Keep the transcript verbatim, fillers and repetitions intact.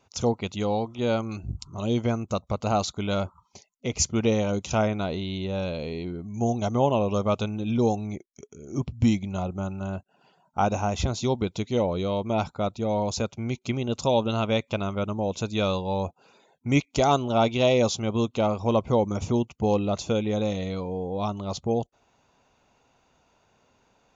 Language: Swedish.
tråkigt. Jag, man har ju väntat på att det här skulle explodera Ukraina i, i många månader. Det har varit en lång uppbyggnad, men äh, det här känns jobbigt tycker jag. Jag märker att jag har sett mycket mindre trav den här veckan än vad jag normalt sett gör, och mycket andra grejer som jag brukar hålla på med, fotboll, att följa det och andra sport.